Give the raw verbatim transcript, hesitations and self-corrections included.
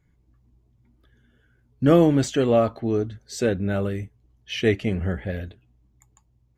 "No, Mister Lockwood," said Nelly, shaking her head.